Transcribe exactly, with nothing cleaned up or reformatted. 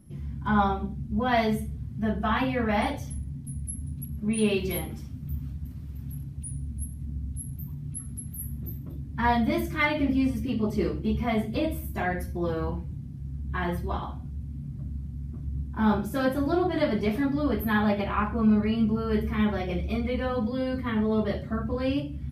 um, was the Biuret reagent. And this kind of confuses people too, because it starts blue as well. Um, so it's a little bit of a different blue. It's not like an aquamarine blue. It's kind of like an indigo blue, kind of a little bit purpley.